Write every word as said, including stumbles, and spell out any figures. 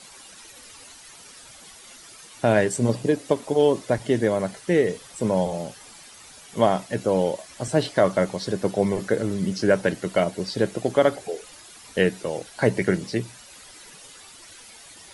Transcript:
はい、その知床だけではなくて、その、まあ、えっと、旭川からこう知床を向かう道だったりとか、あと知床からこう、えっと、帰ってくる道